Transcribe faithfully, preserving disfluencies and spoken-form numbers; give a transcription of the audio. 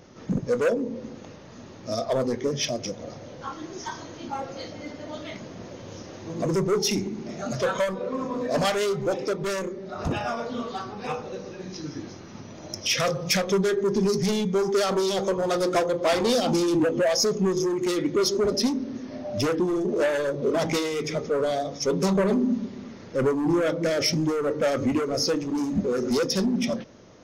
এবং আমাদেরকে সাহায্য করা। আমি তো বলছি এতক্ষণ আমার এই বক্তব্যের ছাত্রদের প্রতিনিধি বলতে আমি এখন ওনাদের কাউকে পাইনি। আমি ডক্টর আসিফ নজরুলকে রিকোয়েস্ট করেছি, যেহেতু ওনাকে ছাত্ররা শ্রদ্ধা করেন এবং উনিও একটা সুন্দর একটা ভিডিও মেসেজ উনি দিয়েছেন।